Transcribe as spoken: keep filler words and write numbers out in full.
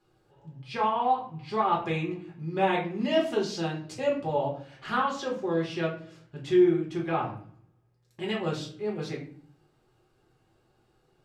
jaw-dropping, magnificent temple, house of worship to, to God. And it was, it was a